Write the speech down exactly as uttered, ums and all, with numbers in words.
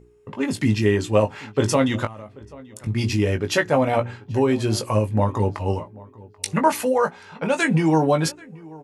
I believe it's B G A as well, but it's on Yucata, B G A. But check that one out, Voyages of Marco Polo. Number four, another newer one is